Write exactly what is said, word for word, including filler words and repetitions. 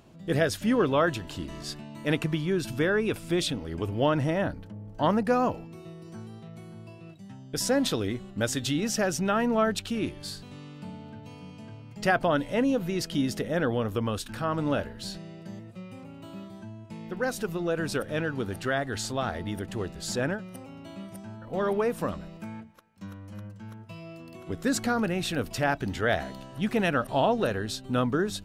It has fewer larger keys, and it can be used very efficiently with one hand, on the go. Essentially, Messagease has nine large keys. Tap on any of these keys to enter one of the most common letters. The rest of the letters are entered with a drag or slide either toward the center or away from it. With this combination of tap and drag, you can enter all letters, numbers,